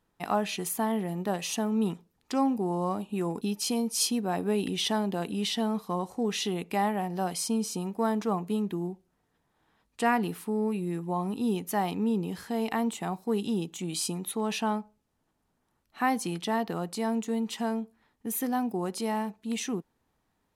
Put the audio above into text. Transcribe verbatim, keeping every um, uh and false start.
二十三人的生命。中国有一千七百位以上的医生和护士感染了新型冠状病毒。扎里夫与王毅在慕尼黑安全会议举行磋商。海吉扎德将军称，伊斯兰国家必须